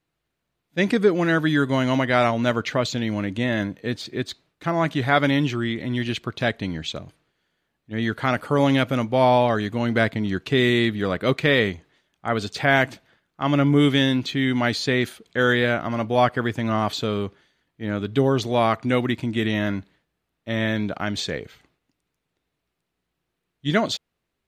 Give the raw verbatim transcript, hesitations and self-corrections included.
Think of it whenever you're going, oh my God, I'll never trust anyone again. It's it's kind of like you have an injury and you're just protecting yourself. You know, you're kind of curling up in a ball, or you're going back into your cave. You're like, okay, I was attacked. I'm going to move into my safe area. I'm going to block everything off so, you know, the door's locked, nobody can get in, and I'm safe. You don't